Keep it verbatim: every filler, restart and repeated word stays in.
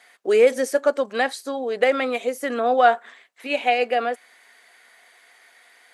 ويهز ثقته بنفسه ودايما يحس ان هو في حاجة مثلا